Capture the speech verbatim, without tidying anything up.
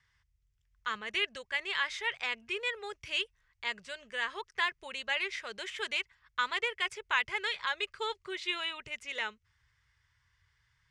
আমাদের দোকানে আসার একদিনের মধ্যেই একজন গ্রাহক তাঁর পরিবারের সদস্যদের আমাদের কাছে পাঠানোয় আমি খুব খুশি হয়ে উঠেছিলাম।